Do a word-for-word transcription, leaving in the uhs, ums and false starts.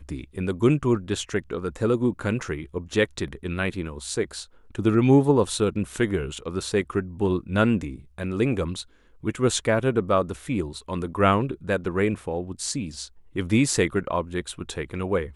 Shakti in the Guntur district of the Telugu country objected in nineteen oh six to the removal of certain figures of the sacred bull Nandi and lingams which were scattered about the fields on the ground that the rainfall would cease if these sacred objects were taken away.